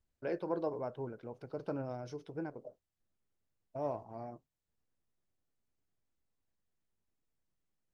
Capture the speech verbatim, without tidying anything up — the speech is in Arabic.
لقيته برضه هبقى ابعتهولك، لو افتكرت انا شفته فين هبقى. اه اه.